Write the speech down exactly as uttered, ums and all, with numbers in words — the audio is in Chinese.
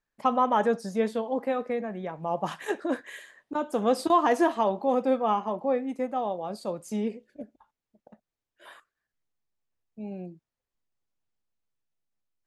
他妈妈就直接说 OK OK 那你养猫吧。那怎么说还是好过对吧？好过一天到晚玩手机。嗯。